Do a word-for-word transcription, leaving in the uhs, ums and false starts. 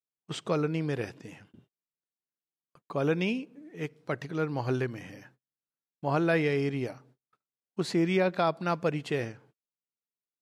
उस कॉलोनी में रहते हैं। कॉलोनी एक पर्टिकुलर मोहल्ले में है, मोहल्ला या एरिया, उस एरिया का अपना परिचय है।